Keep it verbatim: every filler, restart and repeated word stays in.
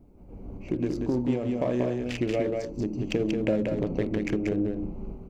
Should the school be on fire, she writes, the teacher will die to protect the children.